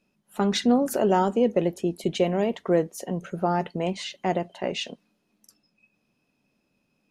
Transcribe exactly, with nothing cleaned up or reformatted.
Functionals allow the ability to generate grids and provide mesh adaptation.